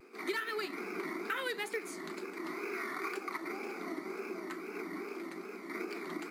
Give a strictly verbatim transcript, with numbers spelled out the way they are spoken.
Get out of my way! Out of my way, bastards!